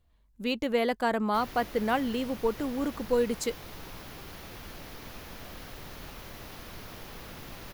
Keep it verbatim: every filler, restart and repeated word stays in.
வீட்டு வேலைக்காரம்மா பத்து நாள் லீவு போட்டு ஊருக்கு போயிடுச்சு.